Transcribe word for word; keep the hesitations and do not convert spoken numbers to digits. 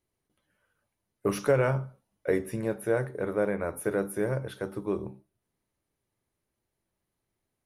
Euskara aitzinatzeak erdaren atzeratzea eskatuko du.